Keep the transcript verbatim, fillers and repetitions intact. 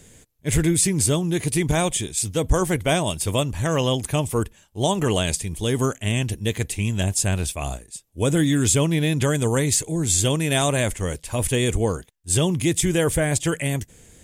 Introducing Zone Nicotine Pouches, the perfect balance of unparalleled comfort, longer-lasting flavor, and nicotine that satisfies. Whether you're zoning in during the race or zoning out after a tough day at work, Zone gets you there faster and